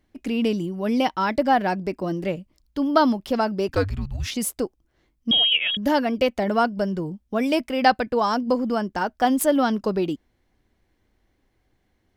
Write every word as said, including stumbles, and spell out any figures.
ಕ್ರೀಡೆಲಿ ಒಳ್ಳೆ ಆಟಗಾರ್ರಾಗ್ಬೇಕು ಅಂದ್ರೆ ತುಂಬಾ ಮುಖ್ಯವಾಗ್ ಬೇಕಾಗಿರೋದು ಶಿಸ್ತು. ನೀವು ಅರ್ಧ ಗಂಟೆ ತಡವಾಗ್ ಬಂದು ಒಳ್ಳೆ ಕ್ರೀಡಾಪಟು ಆಗ್ಬಹುದು ಅಂತ ಕನ್ಸಲ್ಲೂ ಅನ್ಕೋಬೇಡಿ.